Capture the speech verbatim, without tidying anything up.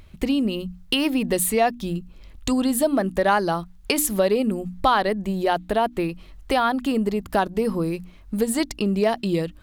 ਮੰਤਰੀ ਨੇ ਇਹ ਵੀ ਦੱਸਿਆ ਕਿ ਟੂਰਿਜ਼ਮ ਮੰਤਰਾਲਾ ਇਸ ਵਰ੍ਹੇ ਨੂੰ ਭਾਰਤ ਦੀ ਯਾਤਰਾ ਤੇ ਧਿਆਨ ਕੇਂਦਰਿਤ ਕਰਦੇ ਹੋਏ ਵਿਜਿਟ ਇੰਡੀਆ ਈਅਰ